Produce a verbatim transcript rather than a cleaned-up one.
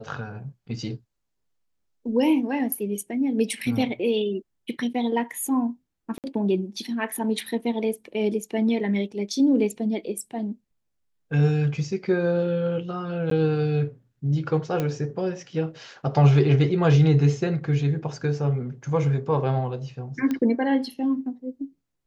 être euh, utile. Ouais, ouais, c'est l'espagnol. Mais tu préfères, Ouais. et, tu préfères l'accent. En fait, bon, il y a différents accents, mais tu préfères l'esp- euh, l'espagnol Amérique latine ou l'espagnol Espagne? Euh, tu sais que là, euh, dit comme ça, je sais pas ce qu'il y a. Attends, je vais, je vais imaginer des scènes que j'ai vues parce que ça, me- tu vois, je fais pas vraiment la différence. Ah, tu connais pas la différence en fait.